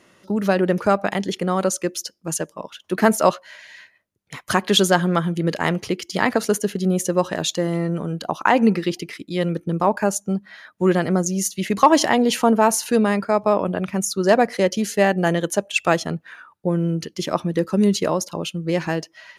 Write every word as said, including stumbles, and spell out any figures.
gut, weil du dem Körper endlich genau das gibst, was er braucht. Du kannst auch ja, praktische Sachen machen, wie mit einem Klick die Einkaufsliste für die nächste Woche erstellen und auch eigene Gerichte kreieren mit einem Baukasten, wo du dann immer siehst, wie viel brauche ich eigentlich von was für meinen Körper, und dann kannst du selber kreativ werden, deine Rezepte speichern und dich auch mit der Community austauschen, wer halt